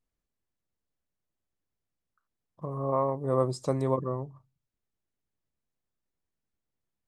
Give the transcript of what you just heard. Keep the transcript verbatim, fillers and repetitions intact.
اه، بيبقى مستني بره.